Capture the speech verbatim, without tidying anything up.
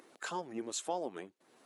Come, you must follow me.